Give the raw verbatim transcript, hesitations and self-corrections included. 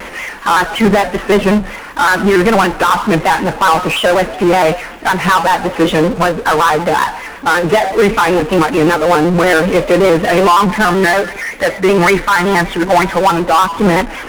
uh, to that decision. Uh, you're going to want to document that in the file to show S B A on how that decision was arrived at. Uh, debt refinancing might be another one where if it is a long-term note that's being refinanced, you're going to want to document